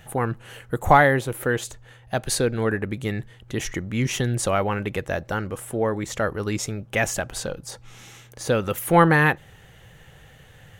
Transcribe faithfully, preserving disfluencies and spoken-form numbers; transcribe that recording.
Platform requires a first episode in order to begin distribution, so I wanted to get that done before we start releasing guest episodes. So the format